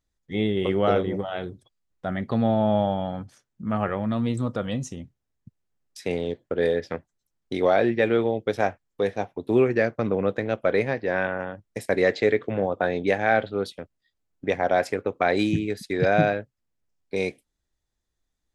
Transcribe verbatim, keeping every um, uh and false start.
Sí, igual, Porque, igual. También como mejorar uno mismo también, sí. sí, por eso. Igual ya luego, pues a, pues a futuro, ya cuando uno tenga pareja, ya estaría chévere como también viajar, socio. Viajar a cierto país, ciudad, que